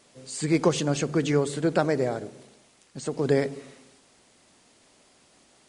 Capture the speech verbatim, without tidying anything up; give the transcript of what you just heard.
杉越の食事をするためである。そこで